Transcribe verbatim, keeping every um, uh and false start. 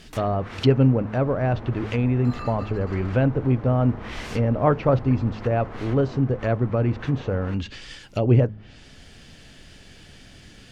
uh, given whenever asked to do anything, sponsored every event that we've done, and our trustees and staff listened to everybody's concerns. Uh, we had